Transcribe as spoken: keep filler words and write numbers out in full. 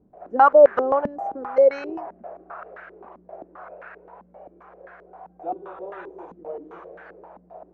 Double bonus for Mitty. Double bonus situation.